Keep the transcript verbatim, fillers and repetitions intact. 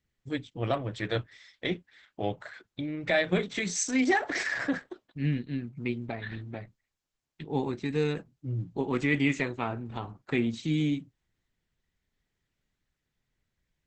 会我让我觉得，诶，我可应该会去试一下。嗯嗯，明白明白。我我觉得，嗯我我觉得你的想法很好，可以去